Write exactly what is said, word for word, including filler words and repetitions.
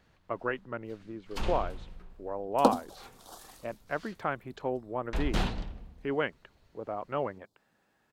A great many of these replies were lies, and every time he told one of these, he winked without knowing it.